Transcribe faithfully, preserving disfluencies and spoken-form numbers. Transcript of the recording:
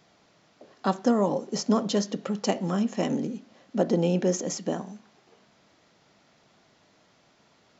After all, it's not just to protect my family, but the neighbours as well.